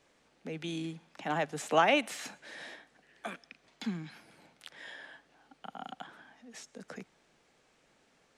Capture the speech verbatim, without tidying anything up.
Maybe, can I have the slides? uh, is the click